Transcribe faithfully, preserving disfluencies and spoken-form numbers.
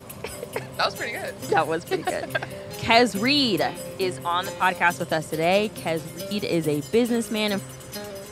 That was pretty good. That was pretty good. Kez Reed is on the podcast with us today. Kez Reed is a businessman and